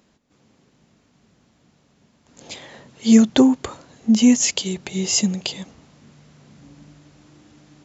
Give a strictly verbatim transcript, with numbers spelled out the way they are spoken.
ютуб детские песенки